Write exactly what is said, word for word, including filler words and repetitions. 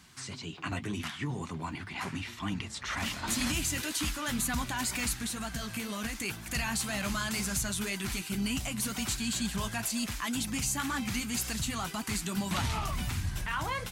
city, and I believe you're the one who can help me find its treasure. Příběh se točí kolem samotářské spisovatelky Lorety, která své romány zasazuje do těch nejexotičtějších lokací, aniž by sama kdy vystrčila paty z domova. Alan?